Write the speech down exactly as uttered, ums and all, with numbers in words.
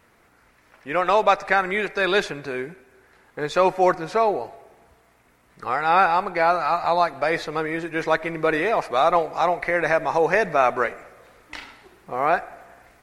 You don't know about the kind of music they listen to, and so forth and so on. All right, I, I'm a guy, I, I like bass in my music just like anybody else, but I don't I don't care to have my whole head vibrating. All right?